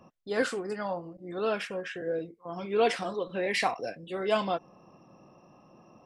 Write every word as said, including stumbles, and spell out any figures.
也属于那种娱乐设施，然后娱乐场所特别少的，你就是要么